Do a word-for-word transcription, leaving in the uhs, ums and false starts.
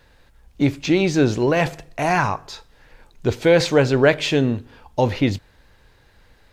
If Jesus left out the first resurrection of his